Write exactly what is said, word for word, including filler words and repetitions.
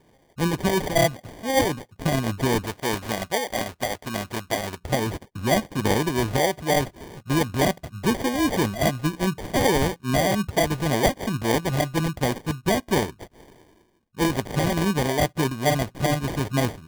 In the case of Ford County, Georgia, for example, as documented by the Post yesterday, the result was the abrupt dissolution of the entire non-partisan election board that had been in place for decades. It was a county that elected one of Congress's most